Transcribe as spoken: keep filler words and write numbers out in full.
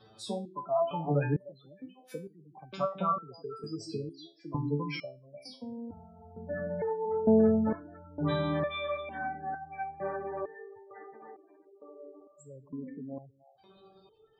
Zum Beratung oder Hilfe sucht, findet ihr die Kontaktdaten des Hilfesystems in unseren Shownotes. Sehr gut, genau.